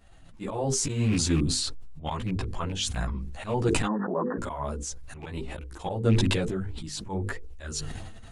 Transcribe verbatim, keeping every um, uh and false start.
The all-seeing Zeus, wanting to punish them, held a council of the gods, and when he had called them together, he spoke as a